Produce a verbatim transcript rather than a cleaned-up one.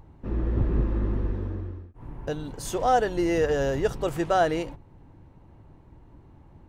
السؤال اللي يخطر في بالي